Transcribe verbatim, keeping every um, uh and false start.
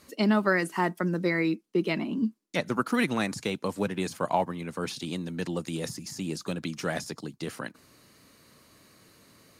in over his head from the very beginning. Yeah, the recruiting landscape of what it is for Auburn University in the middle of the S E C is going to be drastically different.